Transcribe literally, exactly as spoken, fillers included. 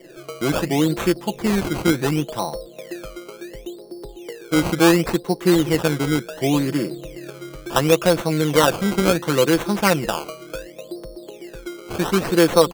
오십오 인치 포케이 수술 네 미터, 오십오 인치 포케이 해상도 및 보호율이 강력한 성능과 신선한 컬러를 선사합니다. 수술실에서